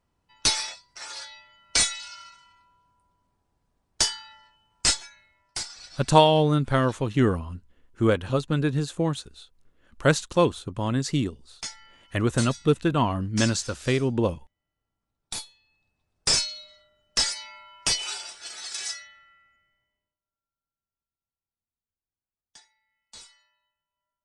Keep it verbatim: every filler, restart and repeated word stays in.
A tall and powerful Huron, who had husbanded his forces, pressed close upon his heels, and with an uplifted arm menaced a fatal blow.